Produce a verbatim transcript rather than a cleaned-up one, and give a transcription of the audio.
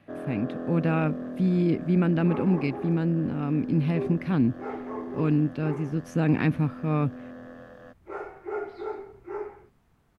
fängt oder wie, wie man damit umgeht, wie man ähm, ihnen helfen kann. Und äh, sie sozusagen einfach äh,